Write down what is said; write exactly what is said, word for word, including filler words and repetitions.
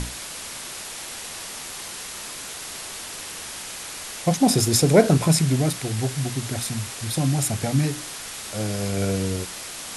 Franchement, ça, ça devrait être un principe de base pour beaucoup, beaucoup de personnes. Comme ça, moi, ça permet euh,